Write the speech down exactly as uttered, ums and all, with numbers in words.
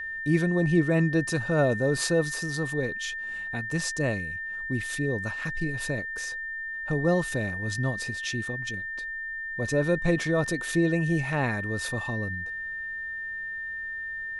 even when he rendered to her those services of which, at this day, we feel the happy effects, her welfare was not his chief object. Whatever patriotic feeling he had was for Holland.